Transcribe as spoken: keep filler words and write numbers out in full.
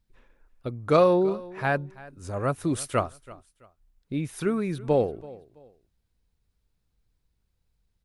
A goal had Zarathustra. He threw his ball.